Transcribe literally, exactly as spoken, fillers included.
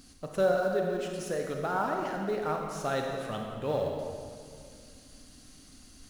a third in which to say goodbye and be outside the front door.